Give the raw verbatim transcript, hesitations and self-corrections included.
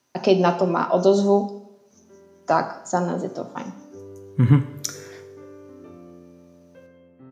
a keď na to má odozvu, tak za nás je to fajn. Mhm.